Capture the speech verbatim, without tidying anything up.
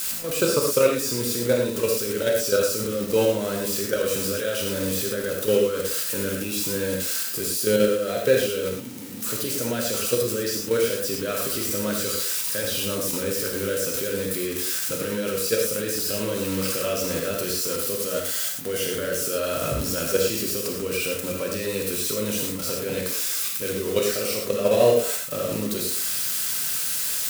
Вообще с австралийцами всегда не просто играть, особенно дома, они всегда очень заряжены, они всегда готовы, энергичные. То есть, опять же, в каких-то матчах что-то зависит больше от тебя, в каких-то матчах, конечно же, надо смотреть, как играет соперник. И, например, все австралийцы все равно немножко разные, да, то есть кто-то больше играет не знаю, в защите, кто-то больше в нападении. То есть сегодняшний соперник, я говорю, очень хорошо подавал, ну, то есть